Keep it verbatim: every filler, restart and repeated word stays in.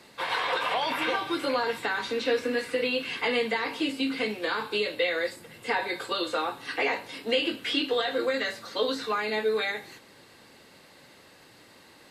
Also help with a lot of fashion shows in the city, and in that case, you cannot be embarrassed to have your clothes off. I got naked people everywhere. There's clothes flying everywhere.